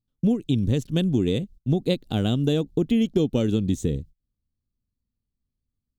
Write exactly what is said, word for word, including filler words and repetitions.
মোৰ ইনভেষ্টমেণ্টবোৰে মোক এক আৰামদায়ক অতিৰিক্ত উপাৰ্জন দিছে।